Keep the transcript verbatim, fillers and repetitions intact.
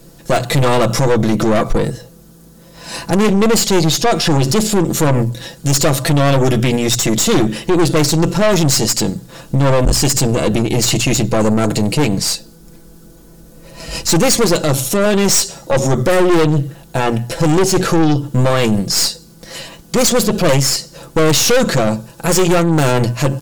that Kunala probably grew up with. And the administrative structure was different from the stuff Kunala would have been used to too. It was based on the Persian system, not on the system that had been instituted by the Maghdan kings. So this was a, a furnace of rebellion and political minds. This was the place where Ashoka, as a young man, had